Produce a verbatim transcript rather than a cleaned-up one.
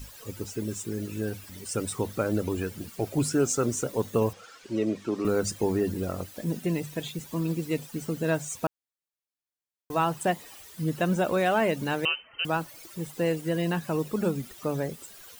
A to si myslím, že jsem schopen, nebo že pokusil jsem se o to jim tuhle zpověď dát. Ty nejstarší vzpomínky z dětství jsou teda z válce. Mě tam zaujala jedna věc. Vy jste jezdili na chalupu do Vítkovic